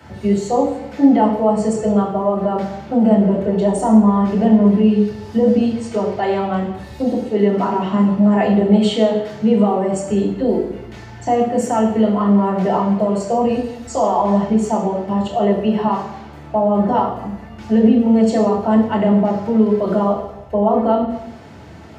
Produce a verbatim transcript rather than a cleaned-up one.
Yusuf hendak puasa setengah bawagam enggan bekerja sama dengan memberi lebih slot tayangan untuk film arahan pengarah Indonesia Viva Westi itu. Saya kesal film Anwar The Untold Story seolah-olah disabotaj oleh pihak pawagam. Lebih mengecewakan ada empat puluh pawagam